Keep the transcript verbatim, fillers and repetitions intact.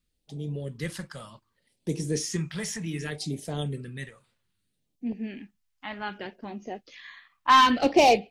to be more difficult, because the simplicity is actually found in the middle. Mm-hmm. I love that concept. Um, okay,